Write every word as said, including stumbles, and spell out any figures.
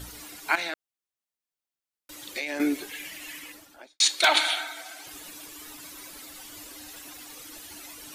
I have, and stuff